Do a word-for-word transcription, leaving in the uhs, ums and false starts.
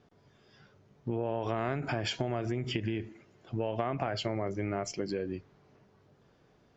واقعاً پشمام از این کلید، واقعاً پشمام از این نسل جدید.